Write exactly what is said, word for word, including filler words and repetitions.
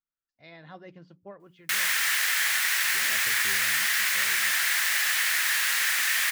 and how they can support what you're doing. Yeah, thank you. Um,